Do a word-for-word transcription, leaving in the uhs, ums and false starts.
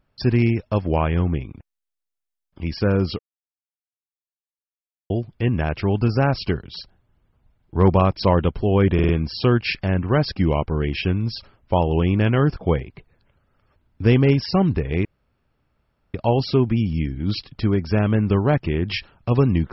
University of Wyoming. He says, in natural disasters. Robots are deployed in search and rescue operations following an earthquake. They may someday also be used to examine the wreckage of a nuclear